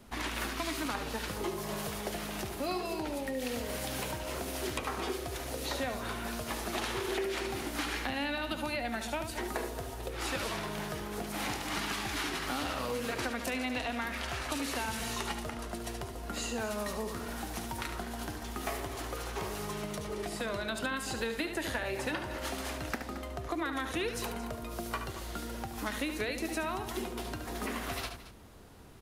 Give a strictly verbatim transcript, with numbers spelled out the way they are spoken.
Kom eens naar buiten. Oeh. Zo. En wel de goede emmer, schat. Zo. Oh, lekker meteen in de emmer. Kom eens staan. Zo. Zo, en als laatste de witte geiten. Kom maar, Margriet. Margriet weet het al.